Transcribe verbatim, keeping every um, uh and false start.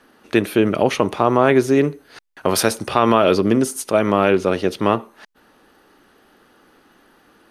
den Film auch schon ein paar Mal gesehen. Aber was heißt ein paar Mal? Also mindestens dreimal, sage ich jetzt mal.